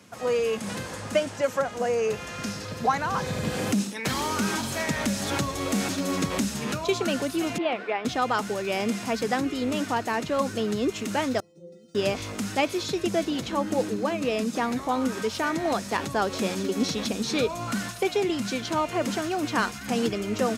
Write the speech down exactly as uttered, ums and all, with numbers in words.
Think differently. Why not? 这是美国纪录片《燃烧吧火人》拍摄当地内华达州每年举办的节，来自世界各地超过五万人将荒芜的沙漠打造成临时城市。在这里，纸钞派不上用场，参与的民众